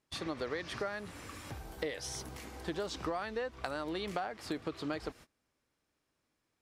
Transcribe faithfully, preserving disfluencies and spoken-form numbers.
of the ridge grind is to just grind it and then lean back so you put some extra